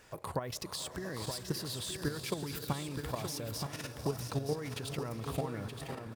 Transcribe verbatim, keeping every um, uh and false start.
a Christ experience. This is a spiritual refining process with glory just around the corner.